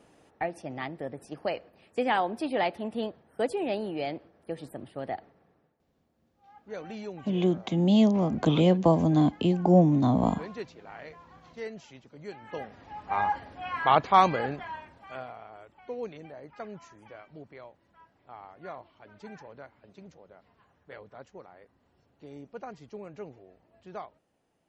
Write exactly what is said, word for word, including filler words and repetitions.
而且难得的机会。接下来我们继续来听听何俊仁议员又是怎么说的。Людмила Глебовна Игумнова。人这起来坚持这个运动啊，把他们呃多年来争取的目标啊，要很清楚的、很清楚的表达出来，给不但是中央政府知道，